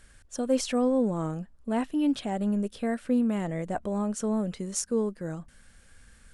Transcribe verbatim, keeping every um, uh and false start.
So they stroll along, laughing and chatting in the carefree manner that belongs alone to the schoolgirl.